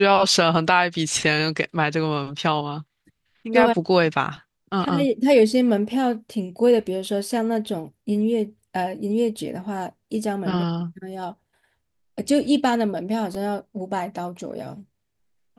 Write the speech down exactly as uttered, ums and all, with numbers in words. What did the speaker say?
需要省很大一笔钱给买这个门票吗？应该对，不贵吧？嗯它嗯它有些门票挺贵的，比如说像那种音乐呃音乐节的话，一张门票好嗯。像要，呃就一般的门票好像要五百刀左右。